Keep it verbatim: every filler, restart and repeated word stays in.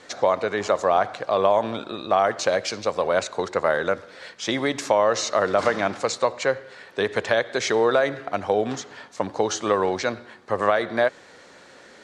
Quantities of rock along large sections of the west coast of Ireland. Seaweed forests are living infrastructure. They protect the shoreline and homes from coastal erosion, provide net